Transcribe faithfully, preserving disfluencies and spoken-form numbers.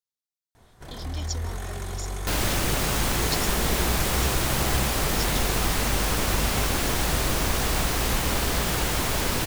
You can get around very easily, which is